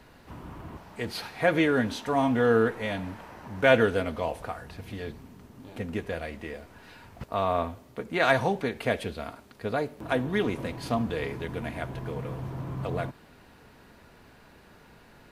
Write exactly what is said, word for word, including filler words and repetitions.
It's heavier and stronger and better than a golf cart, if you can get that idea. Uh, but yeah, I hope it catches on, because I, I really think someday they're going to have to go to electric.